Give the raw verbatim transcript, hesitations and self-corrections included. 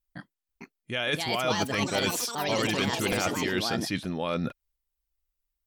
Yeah, it's yeah, wild, wild to think that it's already been two and a half years since season one.